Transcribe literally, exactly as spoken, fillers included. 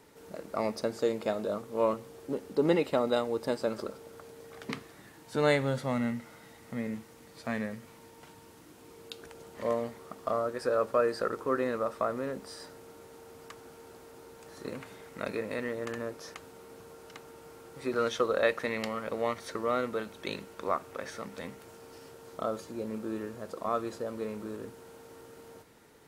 on a ten second countdown, or the minute countdown with ten seconds left. So now you're able to sign in. I mean, sign in. Well, uh, like I said, I'll probably start recording in about five minutes. See, not getting any internet. You see, it doesn't show the X anymore. It wants to run, but it's being blocked by something. Obviously getting booted. That's obviously I'm getting booted.